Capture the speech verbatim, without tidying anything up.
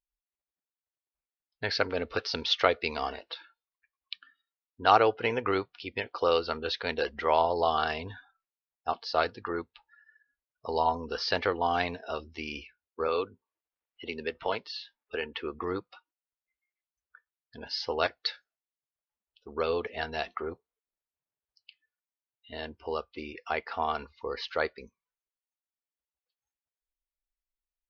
Next I'm going to put some striping on it. Not opening the group, keeping it closed, I'm just going to draw a line outside the group along the center line of the road, hitting the midpoints, put it into a group. I'm going to select the road and that group and pull up the icon for striping.